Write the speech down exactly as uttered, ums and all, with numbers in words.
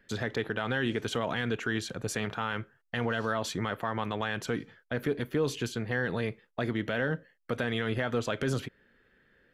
a hectare down there, you get the soil and the trees at the same time, and whatever else you might farm on the land. So I feel it feels just inherently like it'd be better. But then, you know, you have those like business people